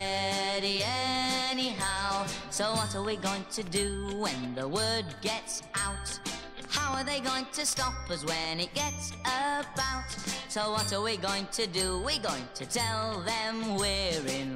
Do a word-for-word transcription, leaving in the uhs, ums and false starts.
ready anyhow. So what are we going to do when the word gets out? How are they going to stop us when it gets about? So what are we going to do? We're going to tell them we're in